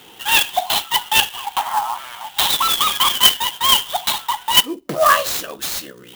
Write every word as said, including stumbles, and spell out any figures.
Why so serious?